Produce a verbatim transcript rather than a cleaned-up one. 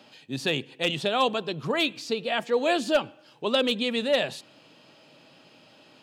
You see, and you said, oh, but the Greeks seek after wisdom. Well, let me give you this.